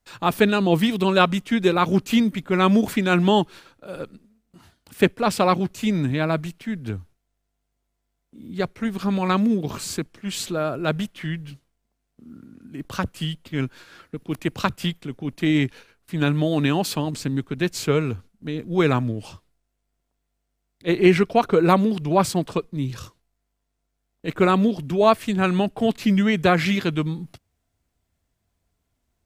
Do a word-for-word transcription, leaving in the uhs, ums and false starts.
à finalement vivre dans l'habitude et la routine, puis que l'amour finalement euh, fait place à la routine et à l'habitude. Il n'y a plus vraiment l'amour, c'est plus la, l'habitude, les pratiques, le côté pratique, le côté finalement on est ensemble, c'est mieux que d'être seul. Mais où est l'amour? et, et je crois que l'amour doit s'entretenir. Et que l'amour doit finalement continuer d'agir et de